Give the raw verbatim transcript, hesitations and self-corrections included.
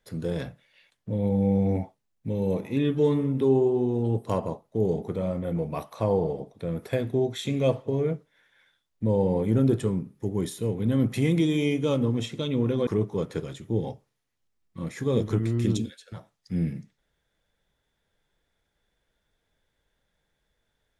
같은데, 어, 뭐, 일본도 봐봤고, 그 다음에 뭐, 마카오, 그 다음에 태국, 싱가폴, 뭐, 이런 데 좀 보고 있어. 왜냐면 비행기가 너무 시간이 오래 걸 그럴 것 같아가지고, 어, 휴가가 그렇게 길진 음, 않잖아. 음,